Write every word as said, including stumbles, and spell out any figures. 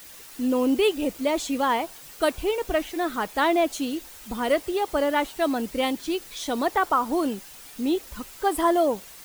नोंदी घेतल्याशिवाय कठीण प्रश्न हाताळण्याची भारतीय परराष्ट्र मंत्र्यांची क्षमता पाहून मी थक्क झालो.